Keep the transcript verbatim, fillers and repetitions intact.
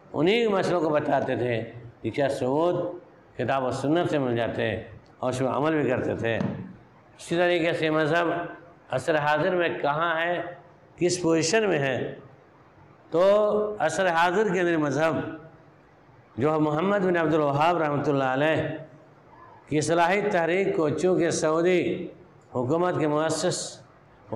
उन्हीं मसलों को बताते थे कि क्या सबूत किताब और सुन्नत से मिल जाते और उस पर अमल भी करते थे। इसी तरीके से मज़हब असर हाजिर में कहाँ है, किस पोजीशन में है, तो असर हाजिर के अंदर मज़हब जो मोहम्मद बिन अब्दुल वहाब रहमतुल्लाह अलैह की इस्लाही तहरीक को चूँकि सऊदी हुकूमत के मुअस्सिस